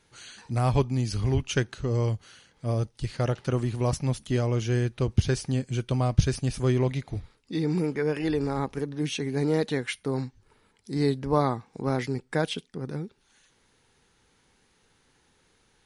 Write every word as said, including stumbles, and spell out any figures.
náhodný zhluček těch charakterových vlastností, ale že je to přesně, že to má přesně svoji logiku. И мы говорили на предыдущих занятиях, что есть два важных качества, да?